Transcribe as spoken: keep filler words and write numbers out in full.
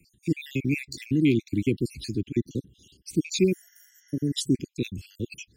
υπήρχε μια καινούργια λειτουργία που έφτιαξε το Twitter, στην ουσία αγωνιστεί το θέμα.